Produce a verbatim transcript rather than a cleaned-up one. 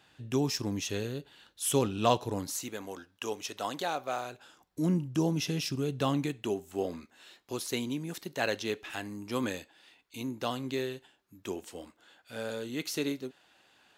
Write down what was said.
دو شروع میشه، سل لا کرون سی بمول دو میشه دانگ اول، اون دو میشه شروع دانگ دوم. حسینی میفته درجه پنجم این دانگ دوم. یک سری